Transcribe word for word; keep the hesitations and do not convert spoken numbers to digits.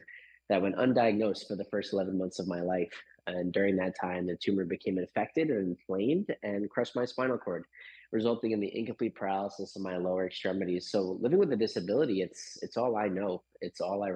that went undiagnosed for the first eleven months of my life. And during that time, the tumor became infected or inflamed and crushed my spinal cord, resulting in the incomplete paralysis of my lower extremities. So living with a disability, it's it's all I know. It's all I